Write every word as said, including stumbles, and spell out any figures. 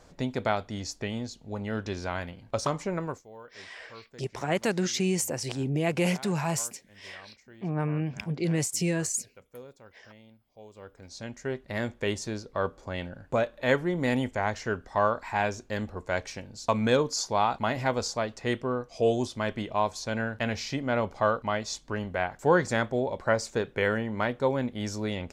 Think about these things when you're designing. Assumption number four is perfect. Je breiter du schießt, also je mehr Geld du hast ähm, und investierst, fillets are clean, holes are concentric, and faces are planar. But every manufactured part has imperfections. A milled slot might have a slight taper, holes might be off-center, and a sheet metal part might spring back. For example, a press fit bearing might go in easily and